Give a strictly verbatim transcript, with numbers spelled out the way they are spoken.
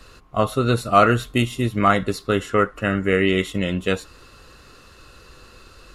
Also, this otter species might display short-term variation in just